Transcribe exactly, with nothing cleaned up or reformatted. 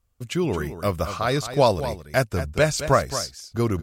Jewelry of the highest quality at the best price. Go to